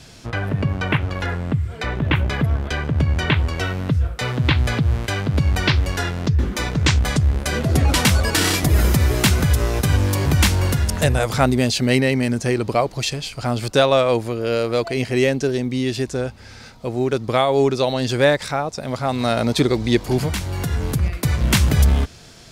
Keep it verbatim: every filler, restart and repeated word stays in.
En uh, we gaan die mensen meenemen in het hele brouwproces. We gaan ze vertellen over uh, welke ingrediënten er in bier zitten, over hoe dat brouwen, hoe dat allemaal in zijn werk gaat. En we gaan uh, natuurlijk ook bier proeven.